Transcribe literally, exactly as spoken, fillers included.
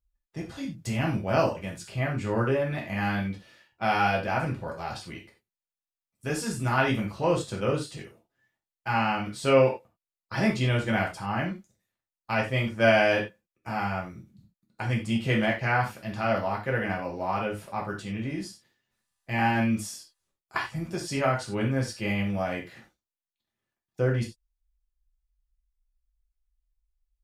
They played damn well against Cam Jordan and uh, Davenport last week. This is not even close to those two. Um, so I think Gino's going to have time. I think that um, I think D K Metcalf and Tyler Lockett are going to have a lot of opportunities. And I think the Seahawks win this game like thirty